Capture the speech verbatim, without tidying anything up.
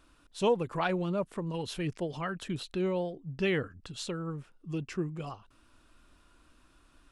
So the cry went up from those faithful hearts who still dared to serve the true God.